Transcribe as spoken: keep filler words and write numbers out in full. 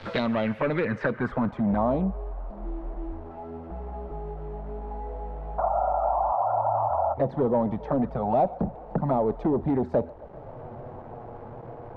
down right in front of it and set this one to nine. Next we're going to turn it to the left, come out with two repeaters set